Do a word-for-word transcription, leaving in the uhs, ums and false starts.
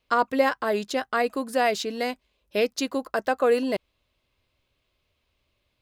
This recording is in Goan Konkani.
आपल्या आईचें आयकूंक जाय आशिल्लें हें चिकूक आतां कळिल्लें.